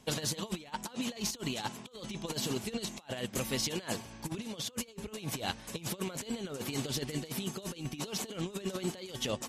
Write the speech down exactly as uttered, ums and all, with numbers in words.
de Segovia, Ávila y Soria. Todo tipo de soluciones para el profesional. Cubrimos Soria y provincia. Infórmate en el novecientos setenta y cinco veintidós cero nueve noventa y ocho